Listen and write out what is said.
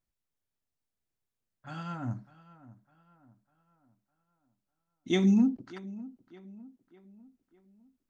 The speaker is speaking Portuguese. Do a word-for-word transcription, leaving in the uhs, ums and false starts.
Ah, eu nunca,